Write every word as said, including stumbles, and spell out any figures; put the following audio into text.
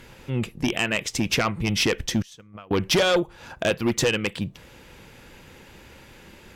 the N X T Championship to Samoa Joe at the return of Mickey